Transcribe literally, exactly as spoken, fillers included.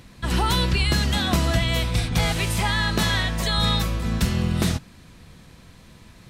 I hope you know that every time I don't